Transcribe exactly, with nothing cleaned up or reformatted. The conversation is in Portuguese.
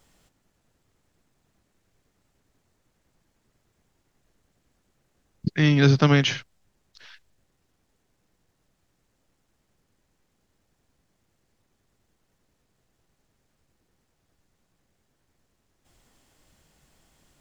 Sim, exatamente.